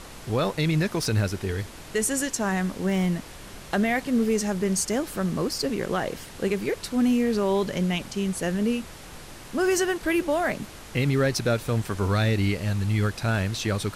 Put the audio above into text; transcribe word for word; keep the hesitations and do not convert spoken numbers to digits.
Well, Amy Nicholson has a theory. This is a time when American movies have been stale for most of your life. Like, if you're twenty years old in nineteen seventy, movies have been pretty boring. Amy writes about film for Variety and the New York Times. She also